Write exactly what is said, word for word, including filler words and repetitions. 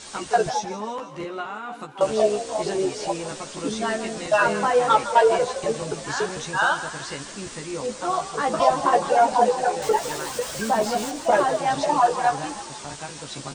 en funció de la facturació. És a dir, si la facturació d'aquest mes de febrer és entre un vint-i-cinc i un cinquanta per cent inferior a la facturació del mes de febrer de l'any vint-i-cinc, la facturació es farà càrrec del cinquanta per cent.